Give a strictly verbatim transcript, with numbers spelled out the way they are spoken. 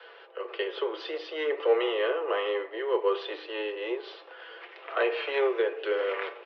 Okay, so C C A for me, uh, my view about C C A is, I feel that uh,